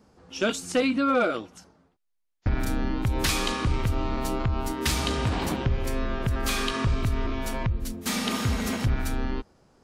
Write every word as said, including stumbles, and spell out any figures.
Just say the word.